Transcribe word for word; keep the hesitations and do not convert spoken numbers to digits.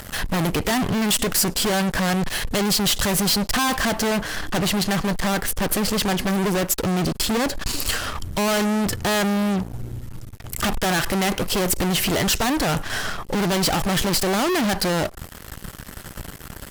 meine Gedanken ein Stück sortieren kann. Wenn ich einen stressigen Tag hatte, habe ich mich nachmittags tatsächlich manchmal hingesetzt und meditiert und ähm, habe danach gemerkt, okay, jetzt bin ich viel entspannter. Oder wenn ich auch mal schlechte Laune hatte,